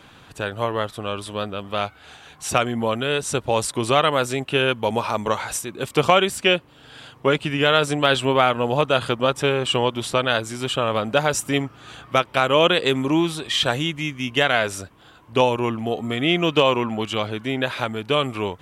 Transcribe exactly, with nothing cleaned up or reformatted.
بهترین ها رو براتون آرزومندم و صمیمانه سپاسگزارم از این که با ما همراه هستید. افتخاری است که با یکی دیگر از این مجموعه برنامه‌ها در خدمت شما دوستان عزیز شنونده هستیم و قرار امروز شهیدی دیگر از دارالمؤمنین و دارالمجاهدین همدان رو